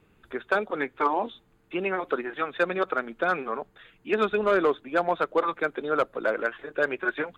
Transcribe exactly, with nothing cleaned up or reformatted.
que están conectados tienen autorización, se han venido tramitando, ¿no? Y eso es uno de los, digamos, acuerdos que han tenido la, la, la Junta de Administración